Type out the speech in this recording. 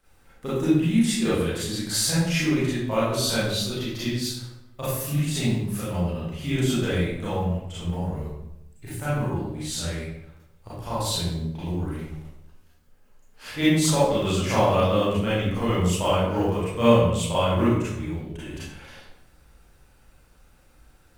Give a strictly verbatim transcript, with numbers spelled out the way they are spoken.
But the beauty of it is accentuated by the sense that it is a fleeting phenomenon, here today, gone tomorrow. Ephemeral, we say, a passing glory. In Scotland as a child I learned many poems by Robert Burns, by rote we all did.